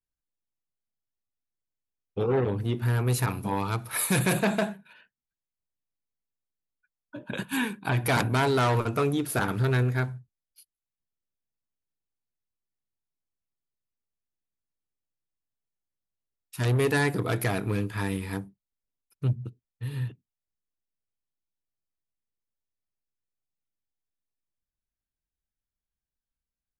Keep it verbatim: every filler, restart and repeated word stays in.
โอ้ยี่ห้าไม่ฉ่ำพอครับ อากาศบ้านเรามันต้องยี่สิบสามเท่านั้นครับใช้ไม่ได้กับอากาศเมืองไทยครับ